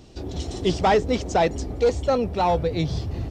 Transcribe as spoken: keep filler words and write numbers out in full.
Ich weiß nicht, seit gestern, glaube ich.